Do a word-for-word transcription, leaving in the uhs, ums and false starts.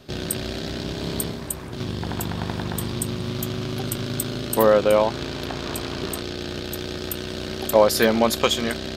Where are they all? Oh, I see him. One's pushing you.